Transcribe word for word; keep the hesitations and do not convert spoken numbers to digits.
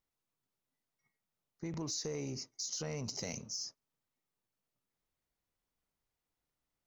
People say strange things.